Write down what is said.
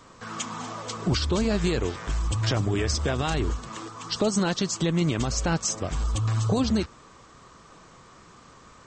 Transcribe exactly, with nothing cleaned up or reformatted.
У што я веру? Чаму я спяваю? Што значыць для мяне мастацтва? Кожны